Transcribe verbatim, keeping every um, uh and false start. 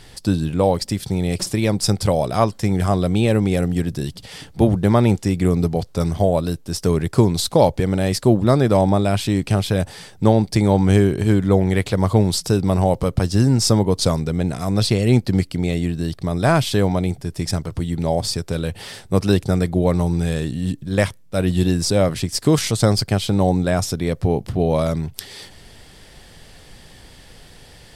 styr. Lagstiftningen är extremt central. Allting handlar mer och mer om juridik. Borde man inte i grund och botten ha lite större kunskap? Jag menar, i skolan idag, man lär sig ju kanske någonting om hur, hur lång reklamationstid man har på ett par jeans som har gått sönder, men annars är det inte mycket mer juridik man lär sig om man inte till exempel på gymnasiet eller något liknande går någon eh, lättare juridisk översiktskurs och sen så kanske någon läser det på, på um,